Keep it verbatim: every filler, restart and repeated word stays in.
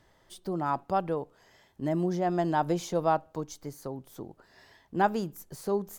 počtu nápadu nemůžeme navyšovat počty soudců. Navíc soudci